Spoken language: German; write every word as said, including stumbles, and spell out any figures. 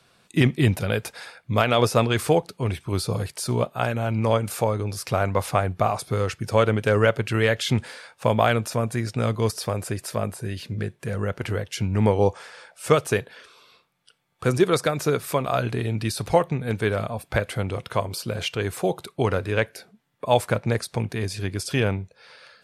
im Internet. Mein Name ist André Vogt und ich begrüße euch zu einer neuen Folge unseres kleinen, aber feinen Basketball-Hörspiels. Heute mit der Rapid Reaction vom einundzwanzigsten August zweitausendzwanzig mit der Rapid Reaction Nummer vierzehn. Präsentiert wird das Ganze von all denen, die supporten, entweder auf patreon.com slash drehvogt oder direkt auf gutnext punkt de sich registrieren.